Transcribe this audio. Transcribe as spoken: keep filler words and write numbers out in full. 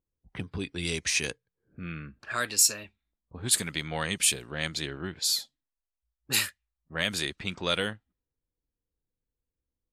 completely apeshit? Hmm. Hard to say. Well, who's going to be more apeshit, Ramsey or Roos? Ramsey, pink letter.